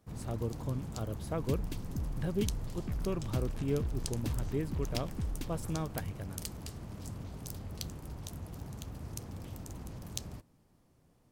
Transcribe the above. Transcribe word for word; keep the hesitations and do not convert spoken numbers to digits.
ᱥᱟᱜᱚᱨ ᱠᱷᱚᱱ ᱟᱨᱚᱵᱽ ᱥᱟᱜᱚᱨ ᱫᱷᱟᱹᱵᱤᱡ ᱩᱛᱛᱚᱨ ᱵᱷᱟᱨᱚᱛᱤᱭᱚ ᱩᱯᱚᱢᱚᱦᱟᱫᱮᱥ ᱜᱚᱴᱟ ᱯᱟᱥᱱᱟᱣ ᱛᱟᱦᱮᱸ ᱠᱟᱱᱟ ᱾